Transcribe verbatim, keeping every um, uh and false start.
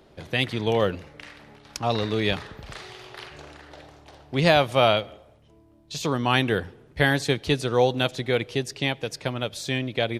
Thank you, Lord. Hallelujah. We have uh, just a reminder, parents who have kids that are old enough to go to kids camp, that's coming up soon. You got to